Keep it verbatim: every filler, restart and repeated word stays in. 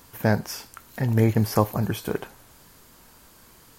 fence and made himself understood.